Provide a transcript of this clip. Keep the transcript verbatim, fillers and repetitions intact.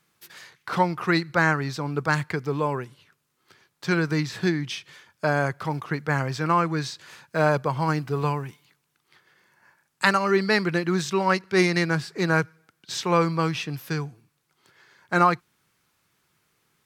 concrete barriers on the back of the lorry. Two of these huge uh, concrete barriers. And I was uh, behind the lorry. And I remembered it was like being in a, in a slow motion film. And I